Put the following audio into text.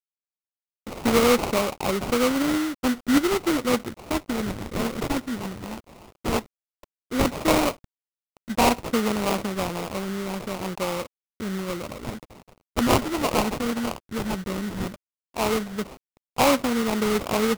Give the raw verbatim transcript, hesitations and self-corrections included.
feel so isolating, and even if it, like, especially when, like, especially when, like, let's say, back to when you lost your grandma, or when you lost your uncle when you were little, like, imagine how isolating it would have been to have all of the, all the family members, all your